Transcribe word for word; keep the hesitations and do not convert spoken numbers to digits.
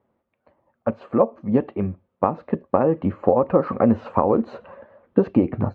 Als Flop wird im Basketball die Vortäuschung eines Fouls des Gegners